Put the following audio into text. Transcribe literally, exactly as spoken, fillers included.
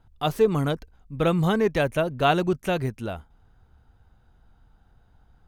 असे म्हणत ब्रह्माने त्याचा गालगुच्चा घेतला.